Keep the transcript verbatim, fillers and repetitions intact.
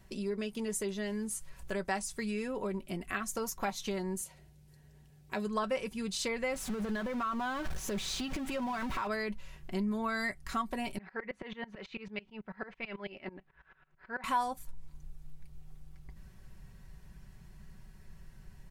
You're making decisions that are best for you, or and ask those questions. I would love it if you would share this with another mama so she can feel more empowered and more confident in her decisions that she's making for her family and her health.